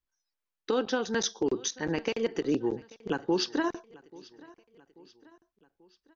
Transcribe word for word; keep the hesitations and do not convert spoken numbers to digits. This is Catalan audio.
Tots els nascuts en aquella tribu lacustre